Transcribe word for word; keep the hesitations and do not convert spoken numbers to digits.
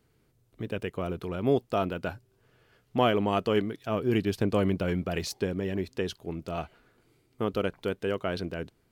Miten tekoäly tulee muuttaa tätä maailmaa, toim- ja yritysten toimintaympäristöä, meidän yhteiskuntaa. Me on todettu, että jokaisen täytyy